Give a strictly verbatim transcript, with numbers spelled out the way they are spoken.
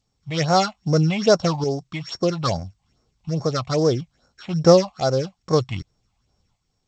बेहा मोननै जाथावगौ पिट्सफोर दं, मुंख'जाथावै शुद्ध आरो प्रति।